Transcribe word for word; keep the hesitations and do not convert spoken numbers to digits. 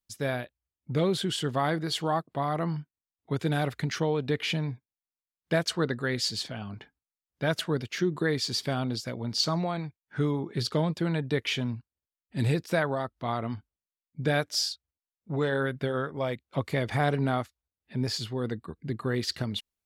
is that those who survive this rock bottom with an out-of-control addiction, that's where the grace is found. That's where the true grace is found, is that when someone who is going through an addiction and hits that rock bottom, that's where they're like, okay, I've had enough, and this is where the the grace comes.